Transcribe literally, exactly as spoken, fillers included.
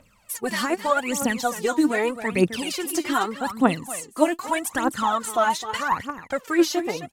With high-quality essentials you'll be wearing for vacations to come with Quince. Go to quince dot com slash pack for free shipping